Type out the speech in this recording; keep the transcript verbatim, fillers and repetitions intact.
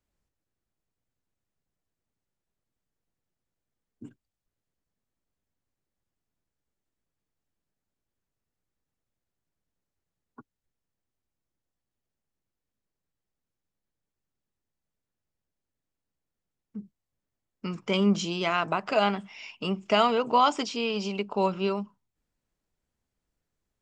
Entendi. Ah, bacana. Então, eu gosto de, de licor, viu?